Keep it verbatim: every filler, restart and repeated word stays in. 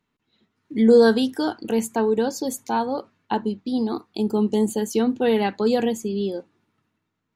Ludovico restauró su estado a Pipino en compensación por el apoyo recibido.